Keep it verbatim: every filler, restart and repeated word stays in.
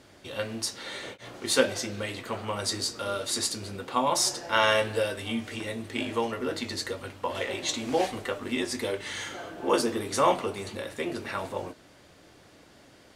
And we've certainly seen major compromises of systems in the past, and uh, the U P n P vulnerability discovered by H D Morton a couple of years ago was a good example of the Internet of Things and how vulnerable